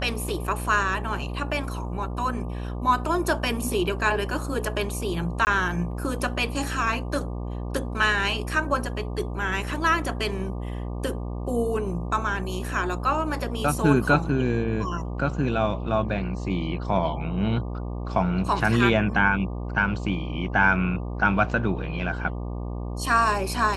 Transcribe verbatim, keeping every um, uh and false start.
เป็นสีฟ้าๆหน่อยถ้าเป็นของมอต้นมอต้นจะเป็นสีเดียวกันเลยก็คือจะเป็นสีน้ำตาลคือจะเป็นคล้ายๆตึกตึกไม้ข้างบนจะเป็นตึกไม้ข้างล่างจะเป็นตึกปูนประมาณนี้ค่ะแล้วก็มันจะมีก็โซคือนขก็องคือก็คือเราเราแบ่งสีของของของชั้นชั้เรีน ยนตามตามสีตามตามวัสดุอย่างนี้แหละครับ ใช่ใช่